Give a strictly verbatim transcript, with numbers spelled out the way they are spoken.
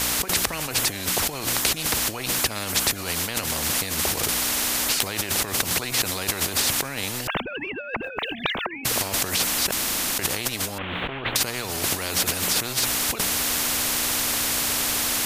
which promised to, quote, keep wait times to a minimum, end quote. Slated for completion later this spring, offers seven hundred eighty-one for-sale residences with